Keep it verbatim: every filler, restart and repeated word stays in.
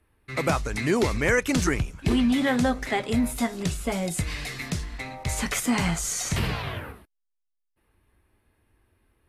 About the new American dream. We need a look that instantly says, success.